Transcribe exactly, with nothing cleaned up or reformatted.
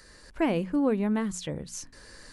Pray, who were your masters?